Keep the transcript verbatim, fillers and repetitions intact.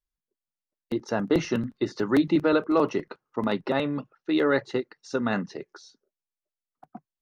Its ambition is to redevelop logic from a game-theoretic semantics.